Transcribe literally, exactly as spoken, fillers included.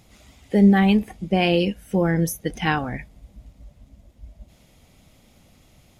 The ninth bay forms the tower.